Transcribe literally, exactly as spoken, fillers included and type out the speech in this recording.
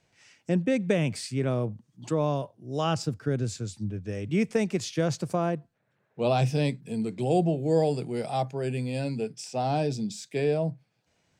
And big banks, you know, draw lots of criticism today. Do you think it's justified? Well, I think in the global world that we're operating in, that size and scale,